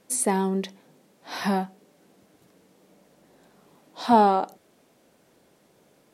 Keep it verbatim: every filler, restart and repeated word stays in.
sound h, h.